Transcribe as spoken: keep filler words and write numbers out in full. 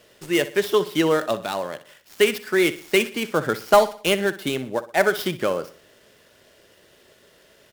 is the official healer of Valorant. Sage creates safety for herself and her team wherever she goes.